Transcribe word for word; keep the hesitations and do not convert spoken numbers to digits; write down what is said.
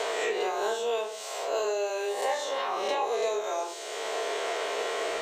但是呃，但是航调会更高。